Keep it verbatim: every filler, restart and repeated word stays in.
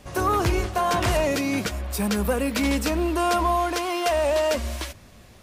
तू ही ता मेरी चन वर्गी जिंद मोड़ी